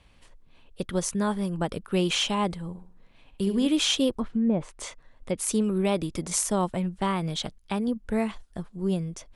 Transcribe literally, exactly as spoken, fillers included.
It was nothing but a grey shadow, a weary shape of mist that seemed ready to dissolve and vanish at any breath of wind